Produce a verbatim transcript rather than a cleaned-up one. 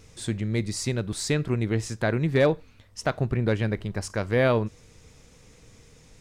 curso de Medicina do Centro Universitário Univel, está cumprindo a agenda aqui em Cascavel.